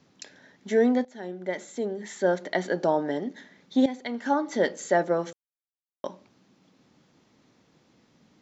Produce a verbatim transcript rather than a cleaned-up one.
During the time that Singh served as a doorman, he has encountered several people.